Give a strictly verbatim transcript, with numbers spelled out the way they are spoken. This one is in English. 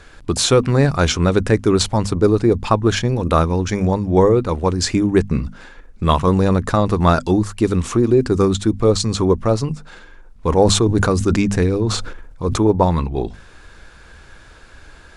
But certainly I shall never take the responsibility of publishing or divulging one word of what is here written, not only on account of my oath given freely to those two persons who were present, but also because the details are too abominable.